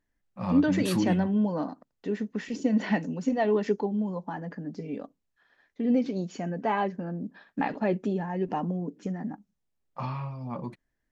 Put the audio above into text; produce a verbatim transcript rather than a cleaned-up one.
他们啊，给你都是以前的处理。墓了，就是不是现在的墓。现在如果是公墓的话，那可能就有，就是那是以前的，大家可能买块地啊，就把墓建在那。啊，OK。